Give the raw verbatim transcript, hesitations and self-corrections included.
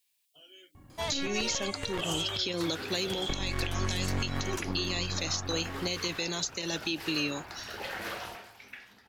Ĉiuj sanktuloj, kiel la plej multaj grandaj liturgiaj festoj, ne devenas de la Biblio.